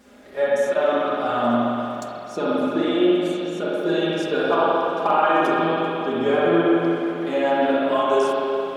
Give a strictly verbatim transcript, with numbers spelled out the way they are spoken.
had some um, some themes, some things to help tie the book together, and on this